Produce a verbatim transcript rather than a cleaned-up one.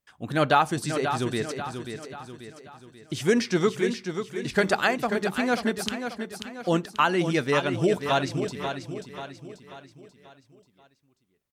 Und genau dafür ist diese Episode jetzt. Ich wünschte wirklich, ich könnte einfach mit dem Finger schnipsen und alle hier wären hochgradig motiviert.